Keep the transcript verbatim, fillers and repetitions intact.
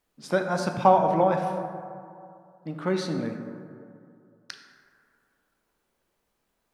So that, that's a part of life, increasingly.